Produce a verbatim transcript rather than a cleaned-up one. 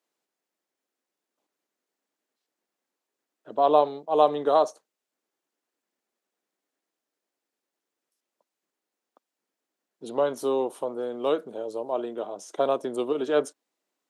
Aber alle haben alle haben ihn gehasst. Ich meine so von den Leuten her, so haben alle ihn gehasst. Keiner hat ihn so wirklich ernst